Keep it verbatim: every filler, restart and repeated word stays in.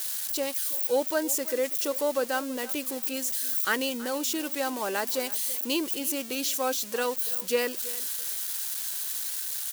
चे open secret choco बदाम nutty cookies आनी णवशीं रुपया मोलाचें निमईझी डिशवॉश द्रव जॅल